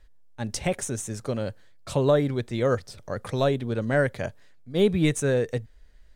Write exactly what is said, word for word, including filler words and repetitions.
and Texas is going to collide with the Earth or collide with America. Maybe it's a, a